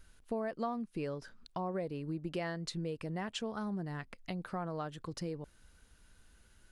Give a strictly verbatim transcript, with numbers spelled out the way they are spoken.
For at Longfield, already we began to make a natural almanac and chronological table.